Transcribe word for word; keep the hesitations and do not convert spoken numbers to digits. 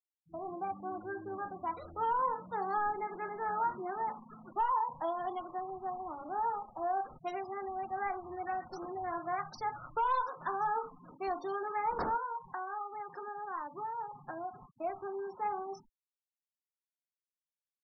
Oh, that's so good to what is that? Oh, oh, never gonna go up here. Oh, oh, never gonna go. Oh, oh, never gonna wake up in the dark in the middle of action. Oh, oh, they'll do the rain. Oh, oh, we'll come alive. Oh, oh, here comes the stars.